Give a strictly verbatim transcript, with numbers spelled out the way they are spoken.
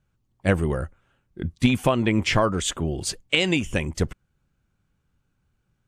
everywhere. Defunding charter schools, anything to